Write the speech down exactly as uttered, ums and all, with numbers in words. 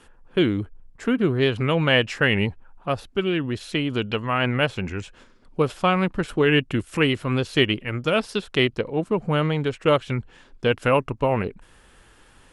who, true to his nomad training, hospitably received the divine messengers, was finally persuaded to flee from the city and thus escape the overwhelming destruction that fell upon it.